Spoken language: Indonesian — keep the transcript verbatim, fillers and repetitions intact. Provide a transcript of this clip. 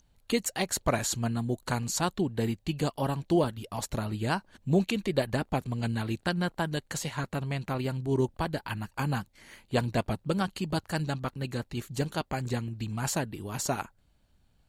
Kids Express menemukan satu dari tiga orang tua di Australia mungkin tidak dapat mengenali tanda-tanda kesehatan mental yang buruk pada anak-anak, yang dapat mengakibatkan dampak negatif jangka panjang di masa dewasa.